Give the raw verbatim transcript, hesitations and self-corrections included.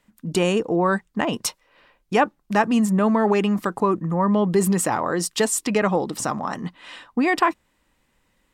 day or night. Yep, that means no more waiting for, quote, normal business hours just to get a hold of someone. We are talking